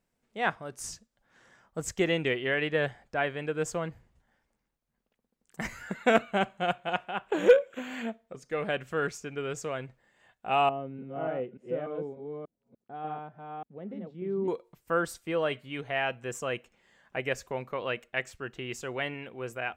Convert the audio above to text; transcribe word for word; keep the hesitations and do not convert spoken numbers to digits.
yeah, let's let's get into it. You ready to dive into this one? Let's go head first into this one. Um, all right. So, uh, when did you first feel like you had this, like, I guess, quote unquote, like, expertise, or when was that